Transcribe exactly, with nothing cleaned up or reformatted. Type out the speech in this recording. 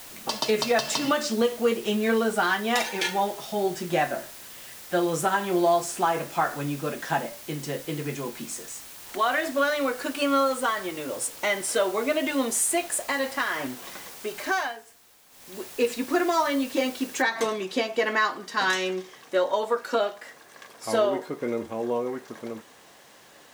If you have too much liquid in your lasagna, it won't hold together. The lasagna will all slide apart when you go to cut it into individual pieces. Water's boiling, we're cooking the lasagna noodles. And so we're gonna do them six at a time, because if you put them all in, you can't keep track of them, you can't get them out in time, they'll overcook. How so, are we cooking them? How long are we cooking them?